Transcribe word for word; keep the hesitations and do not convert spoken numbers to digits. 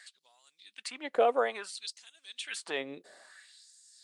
basketball, and the team you're covering is is kind of interesting.